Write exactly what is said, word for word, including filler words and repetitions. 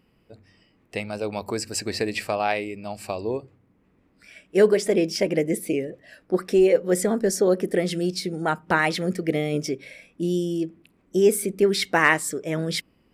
Tem mais alguma coisa que você gostaria de falar e não falou? Eu gostaria de te agradecer, porque você é uma pessoa que transmite uma paz muito grande e esse teu espaço é um espaço